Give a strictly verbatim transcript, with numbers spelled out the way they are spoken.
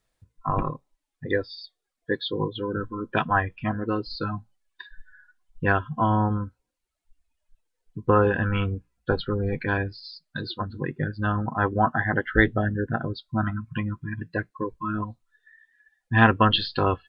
uh, I guess pixels or whatever that my camera does. So yeah, um, but I mean that's really it, guys. I just wanted to let you guys know. I want I had a trade binder that I was planning on putting up. I had a deck profile. I had a bunch of stuff,